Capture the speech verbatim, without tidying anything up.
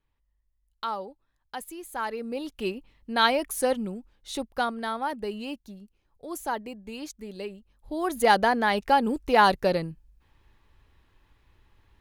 ਆਓ, ਅਸੀਂ ਸਾਰੇ ਮਿਲ ਕੇ ਨਾਇਕ ਸਰ ਨੂੰ ਸ਼ੁਭਕਾਮਨਾਵਾਂ ਦਈਏ ਕਿ ਉਹ ਸਾਡੇ ਦੇਸ਼ ਦੇ ਲਈ ਹੋਰ ਜ਼ਿਆਦਾ ਨਾਇਕਾਂ ਨੂੰ ਤਿਆਰ ਕਰਨ।